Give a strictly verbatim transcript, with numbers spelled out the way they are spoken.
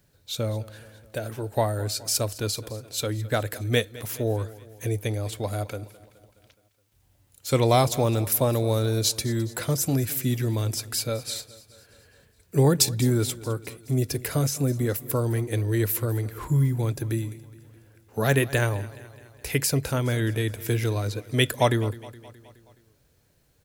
So that requires self-discipline. So you've got to commit before anything else will happen. So the last one and final one is to constantly feed your mind success. In order to do this work, you need to constantly be affirming and reaffirming who you want to be. Write it down. Take some time out of your day to visualize it. Make audio.